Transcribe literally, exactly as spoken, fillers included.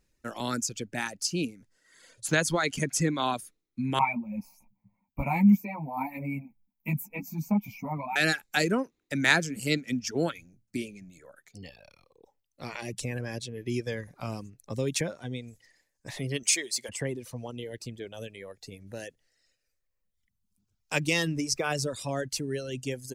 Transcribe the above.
are on such a bad team. So that's why I kept him off my list. But I understand why. I mean, it's it's just such a struggle. And I, I don't imagine him enjoying being in New York. No, I can't imagine it either. Um, although he chose, I mean, he didn't choose. He got traded from one New York team to another New York team. But again, these guys are hard to really give the